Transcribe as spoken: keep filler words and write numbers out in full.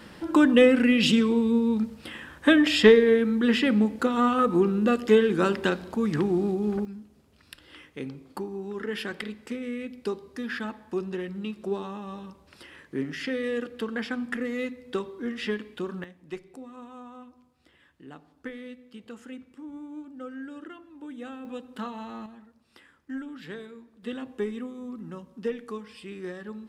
Con erigiu, ensemble se mucabunda che il galtacuiu. En curre sacricheto che s'appondrenni qua, un cer torna sancreto, un cer torna de qua. L'appetito fripuno lo ramboiava tar, l'useu de la peiruno del cosiguero un